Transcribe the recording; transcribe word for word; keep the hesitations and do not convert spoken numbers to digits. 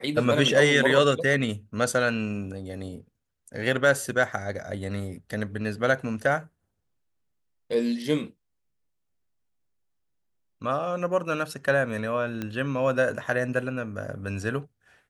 عيد طب ما البلد فيش من اول اي مره رياضة كده. تاني مثلا، يعني غير بقى السباحة، عج- يعني كانت بالنسبة لك ممتعة؟ الجيم. ما انا برضه نفس الكلام، يعني هو الجيم هو ده ده حاليا ده اللي انا ب- بنزله.